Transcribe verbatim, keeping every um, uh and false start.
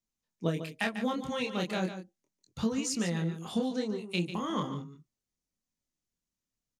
Like, at one point, like, a policeman holding a bomb